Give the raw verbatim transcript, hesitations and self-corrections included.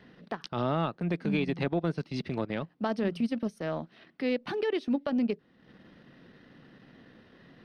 아, 근데 그게 음. 이제 대법원에서 뒤집힌 거네요? 맞아요. 뒤집혔어요. 그 판결이 주목받는 게